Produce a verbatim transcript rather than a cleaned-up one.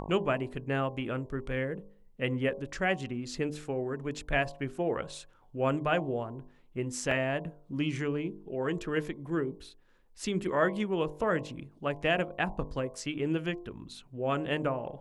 Nobody could now be unprepared, and yet the tragedies henceforward which passed before us, one by one, in sad, leisurely, or in terrific groups, seemed to argue a lethargy like that of apoplexy in the victims, one and all.